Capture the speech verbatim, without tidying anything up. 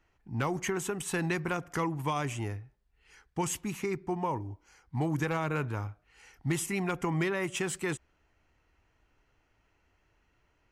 Naučil jsem se nebrat kalup vážně. Pospíchej pomalu, moudrá rada. Myslím na to milé české